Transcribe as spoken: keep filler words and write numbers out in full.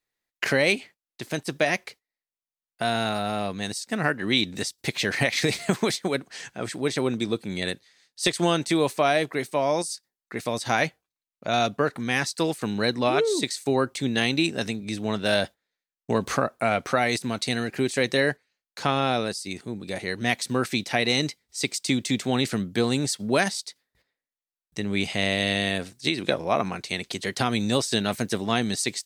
Cray, defensive back. Uh, man, this is kind of hard to read, this picture, actually. I wish I, would, I wish I wouldn't be looking at it. six one, two oh five, Great Falls. Great Falls High. Uh, Burke Mastel from Red Lodge, six four, two ninety. I think he's one of the more pr- uh, prized Montana recruits right there. Uh, let's see who we got here. Max Murphy, tight end, six two, two twenty from Billings West. Then we have, geez, we got a lot of Montana kids here. Tommy Nilsson, offensive lineman, six